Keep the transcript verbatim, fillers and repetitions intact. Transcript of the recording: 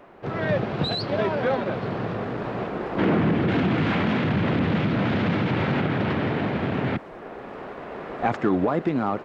Let's get on it. After wiping out